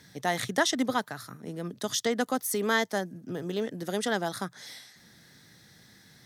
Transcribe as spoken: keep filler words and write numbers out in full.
הייתה היחידה שדיברה ככה. היא גם תוך שתי דקות סיימה את הדברים שלה והלכה.